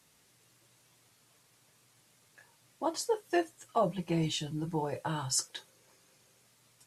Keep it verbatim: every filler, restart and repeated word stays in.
"What's the fifth obligation?" the boy asked.